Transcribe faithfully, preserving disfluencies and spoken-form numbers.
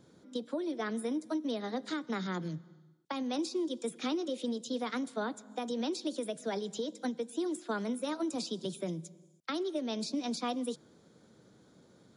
die polygam sind und mehrere Partner haben. Beim Menschen gibt es keine definitive Antwort, da die menschliche Sexualität und Beziehungsformen sehr unterschiedlich sind. Einige Menschen entscheiden sich